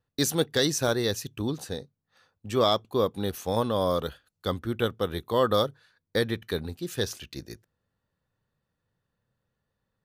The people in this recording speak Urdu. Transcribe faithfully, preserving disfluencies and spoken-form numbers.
اس میں کئی سارے ایسے ٹولز ہیں جو آپ کو اپنے فون اور کمپیوٹر پر ریکارڈ اور ایڈٹ کرنے کی فیسلٹی دیتے